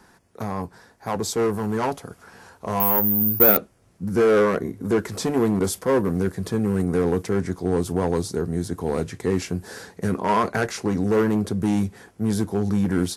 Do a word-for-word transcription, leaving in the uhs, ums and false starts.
uh, how to serve on the altar. Um, that they're, they're continuing this program. They're continuing their liturgical as well as their musical education, and are actually learning to be musical leaders